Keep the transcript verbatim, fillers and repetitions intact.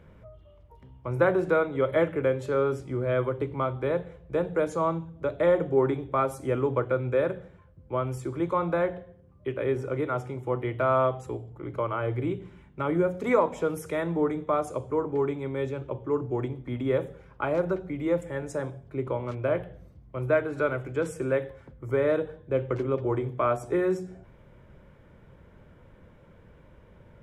Once that is done, your add credentials, you have a tick mark there. Then press on the add boarding pass yellow button there. Once you click on that, it is again asking for data. So click on I agree. Now you have three options: scan boarding pass, upload boarding image, and upload boarding P D F. I have the P D F, hence I'm clicking on that. Once that is done, I have to just select where that particular boarding pass is.